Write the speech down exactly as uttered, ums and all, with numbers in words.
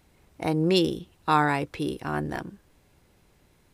and me, R I P, on them.